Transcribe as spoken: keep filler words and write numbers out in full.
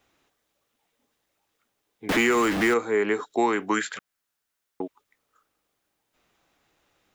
белый бегая легко и быстро